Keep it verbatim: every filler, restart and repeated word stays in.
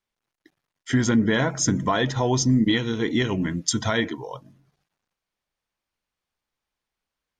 Für sein Werk sind Waldhausen mehrere Ehrungen zuteil geworden.